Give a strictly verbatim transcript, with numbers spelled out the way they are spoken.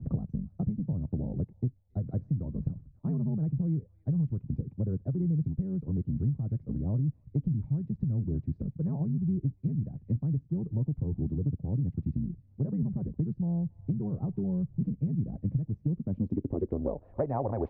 collapsing, a painting falling off the wall. Like, it, I've, I've seen Doggo's house. I own a home, and I can tell you, I know how much work it can take. Whether it's everyday maintenance and repairs or making dream projects a reality, it can be hard just to know where to start. But now all you need to do is Angie that and find a skilled local pro who will deliver the quality and expertise you need. Whatever your home project, big or small, indoor or outdoor, you can Angie that and connect with skilled professionals to get the project done well. Right now, one of my wish